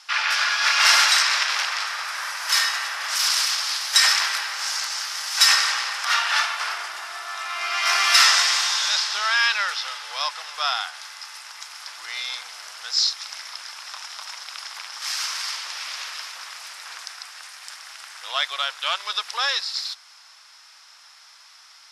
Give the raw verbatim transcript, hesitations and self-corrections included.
Mister Anderson, welcome back. We missed you. You like what I've done with the place?